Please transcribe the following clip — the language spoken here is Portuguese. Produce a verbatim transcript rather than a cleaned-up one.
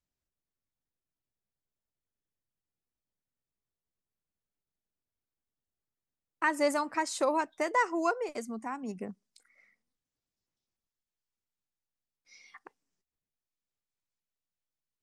Às vezes é um cachorro até da rua mesmo, tá, amiga?